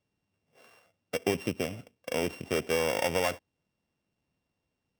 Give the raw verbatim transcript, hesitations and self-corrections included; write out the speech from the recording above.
Určite, určite je to oveľa